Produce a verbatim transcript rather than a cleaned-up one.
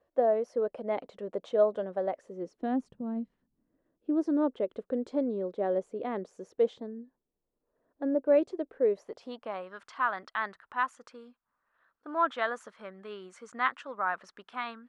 those who were connected with the children of Alexis's first wife, he was an object of continual jealousy and suspicion, and the greater the proofs that he gave of talent and capacity, the more jealous of him these, his natural rivals, became.